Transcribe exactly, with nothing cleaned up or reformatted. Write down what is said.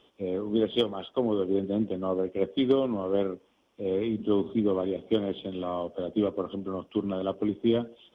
Eh, hubiera sido más cómodo, evidentemente, no haber crecido, no haber eh, introducido variaciones en la operativa, por ejemplo, nocturna de la policía,